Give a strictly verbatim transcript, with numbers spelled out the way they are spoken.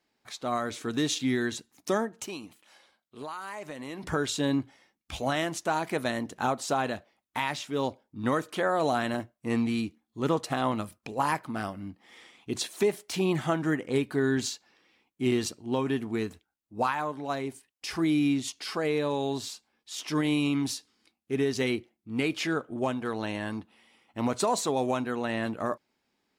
Stars for this year's thirteenth live and in-person Plan Stock event outside of Asheville, North Carolina in the little town of Black Mountain. It's fifteen hundred acres, is loaded with wildlife, trees, trails, streams. It is a nature wonderland. And what's also a wonderland are